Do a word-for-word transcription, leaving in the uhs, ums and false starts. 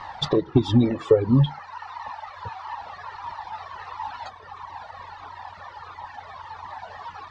his new friend.